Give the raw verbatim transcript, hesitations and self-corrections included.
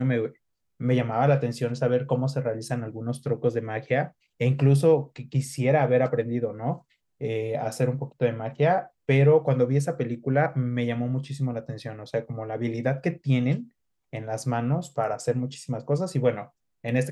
me, me llamaba la atención saber cómo se realizan algunos trucos de magia, e incluso que quisiera haber aprendido, ¿no? Eh, a hacer un poquito de magia, pero cuando vi esa película me llamó muchísimo la atención, o sea, como la habilidad que tienen en las manos para hacer muchísimas cosas, y bueno, en este